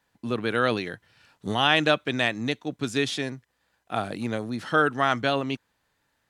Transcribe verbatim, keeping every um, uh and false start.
a little bit earlier, lined up in that nickel position. Uh, you know, we've heard Ron Bellamy